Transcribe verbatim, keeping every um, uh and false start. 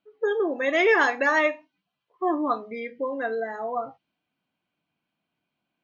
คือหนูไม่ได้อยากได้ความหวังดีพวกนั้นแล้วอะ